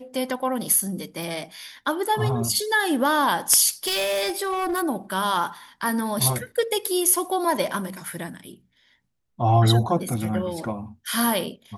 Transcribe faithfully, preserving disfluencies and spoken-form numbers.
っていうところに住んでて、アブダビのは市内は地形上なのか、あの、い。比較はい。的そこまで雨が降らないああ、場所よかったじゃなんですけないですど、か。はい。